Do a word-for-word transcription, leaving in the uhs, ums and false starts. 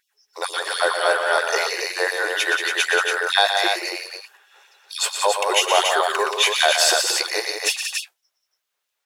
Right around eighty there, Jerry Jerry at eighty. So I'll push my push at seventy-eight.